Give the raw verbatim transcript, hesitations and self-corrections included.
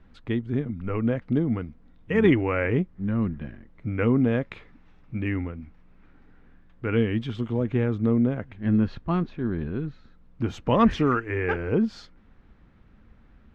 gave to him. No Neck Newman. Anyway. No Neck. No Neck Newman. But anyway, he just looks like he has no neck. And the sponsor is? The sponsor is